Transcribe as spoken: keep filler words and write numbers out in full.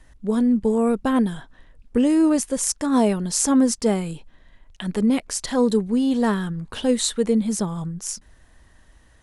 One bore a banner, blue as the sky on a summer's day, and the next held a wee lamb close within his arms.